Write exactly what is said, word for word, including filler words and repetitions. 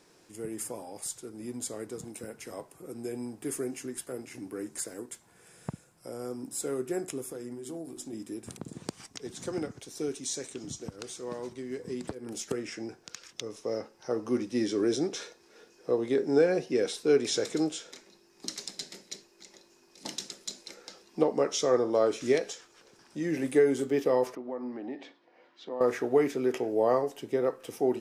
very fast and the inside doesn't catch up, and then differential expansion breaks out. Um, so a gentler flame is all that's needed. It's coming up to thirty seconds now, so I'll give you a demonstration of uh, how good it is or isn't. Are we getting there? Yes, thirty seconds. Not much sign of life yet. Usually goes a bit after one minute, so I shall wait a little while to get up to forty